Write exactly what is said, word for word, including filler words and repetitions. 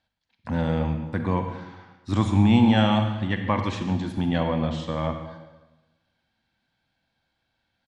tego zrozumienia, jak bardzo się będzie zmieniała nasza